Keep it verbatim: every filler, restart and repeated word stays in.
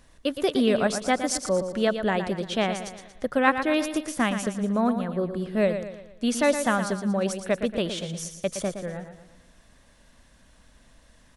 If the ear or stethoscope be applied to the chest, the characteristic signs of pneumonia will be heard. These are sounds of moist crepitations, et cetera.